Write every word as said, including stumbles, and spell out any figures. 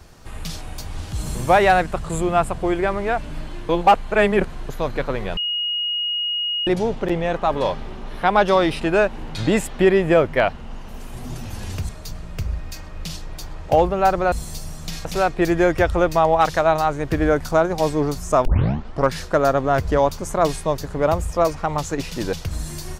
Va yana bitta qizuv narsa qo'yilgan bunga. Dolbat Premier uстановка qilingan. Bu Premier tablo. Hamma joyi ishlaydi, без переделка. Oldinlari bilasizlar, переделка qilib, mana bu arkalarni ozgina переделка qilardik. Hozir уже pрошивkalari bilan kelyapti. Сразу uстановка qilib beramiz, сразу hammasi ishlaydi.